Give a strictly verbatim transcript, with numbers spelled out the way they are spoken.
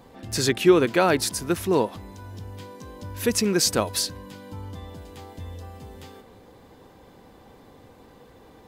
to secure the guides to the floor. Fitting the stops.